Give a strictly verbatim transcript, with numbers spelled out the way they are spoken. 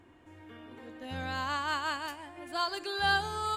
With their eyes all aglow